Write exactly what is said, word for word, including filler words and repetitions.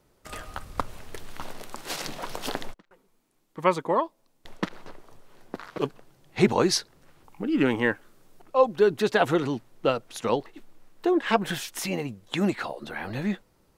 Professor Quirrell? Uh, hey, boys. What are you doing here? Oh, uh, just out for a little uh, stroll. You don't happen to have seen any unicorns around, have you?